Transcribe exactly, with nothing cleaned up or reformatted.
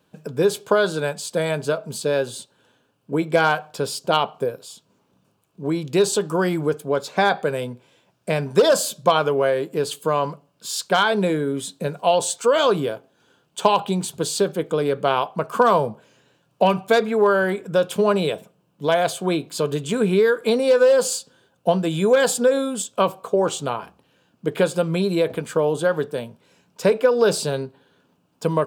This president stands up and says, we got to stop this. We disagree with what's happening. And this, by the way, is from Sky News in Australia, talking specifically about Macron on February the twentieth, last week. So did you hear any of this on the U S news? Of course not, because the media controls everything. Take a listen to